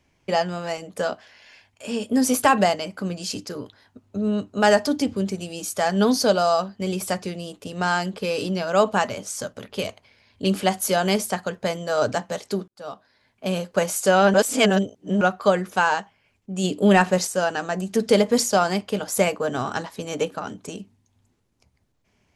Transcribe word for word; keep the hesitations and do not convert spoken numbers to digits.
al momento. E non si sta bene, come dici tu, m- ma da tutti i punti di vista, non solo negli Stati Uniti, ma anche in Europa adesso, perché l'inflazione sta colpendo dappertutto e questo non se non non la colpa di una persona, ma di tutte le persone che lo seguono alla fine dei conti.